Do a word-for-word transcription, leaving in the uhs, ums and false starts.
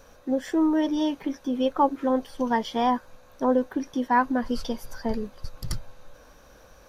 Le chou-meunier est cultivé comme plante fourragère dans le cultivar Marie Kestrel.